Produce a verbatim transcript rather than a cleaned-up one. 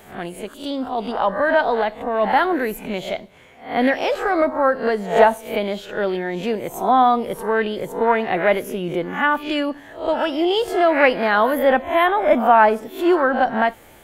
twenty sixteen called the Alberta Electoral Boundaries Commission. And their interim report was just finished earlier in June. It's long, it's wordy, it's boring. I read it so you didn't have to. But what you need to know right now is that a panel advised fewer but much